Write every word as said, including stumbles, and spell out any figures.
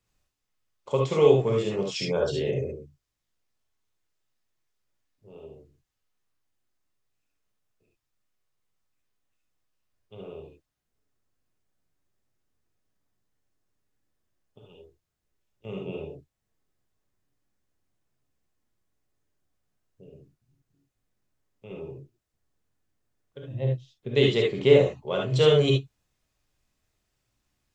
겉으로 보여지는 것도 중요하지. 음, 음, 음, 음, 음, 음, 음. 그래. 근데 이제 그게 완전히